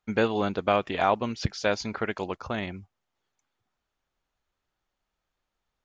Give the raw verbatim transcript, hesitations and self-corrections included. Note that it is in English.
Ambivalent about the album's success and critical acclaim.